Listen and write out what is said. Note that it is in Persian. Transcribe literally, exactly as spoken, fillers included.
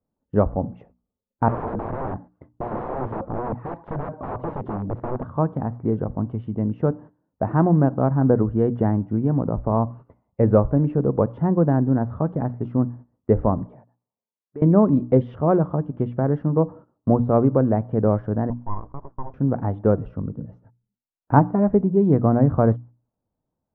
ژاپن میشد. هر چقدر آتش جنگ به سمت خاک اصلی ژاپن کشیده میشد، به همون مقدار هم به روحیه جنگجویی مدافعا اضافه میشد و با چنگ و دندون از خاک اصلشون دفاع میکردن. به نوعی اشغال خاک کشورشون رو مساوی با لکه‌دار شدن سرزمینشون و اجدادشون میدونستن. از طرف دیگه یگانهای خارج